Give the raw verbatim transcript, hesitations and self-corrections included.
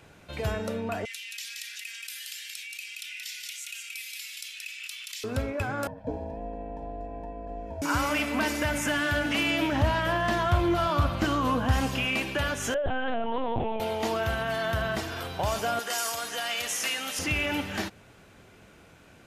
กันไม่Alif mata salim halo Tuhan kita semua Odal dan odai sin sin